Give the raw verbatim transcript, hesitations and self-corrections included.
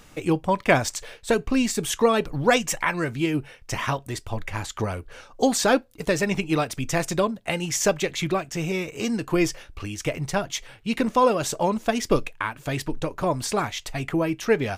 your podcasts. So please subscribe, rate and review to help this podcast grow. Also, if there's anything you'd like to be tested on, any subjects you'd like to hear in the quiz, please get in touch. You can follow us on Facebook at facebook dot com slash takeaway trivia,